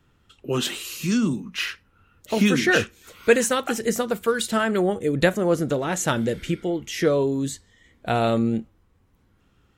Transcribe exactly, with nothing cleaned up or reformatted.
was huge. Oh, huge. For sure. But it's not the, it's not the first time. It, won't, it definitely wasn't the last time that people chose um,